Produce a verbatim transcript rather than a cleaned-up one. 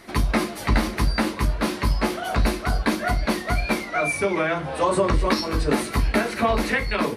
That's still there. It's also on the front monitors. That's called techno.